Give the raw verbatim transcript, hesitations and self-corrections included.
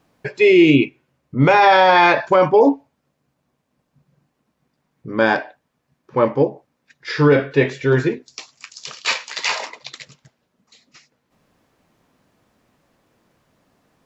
fifty, Matt Puempel. Matt Puempel. Triptychs jersey.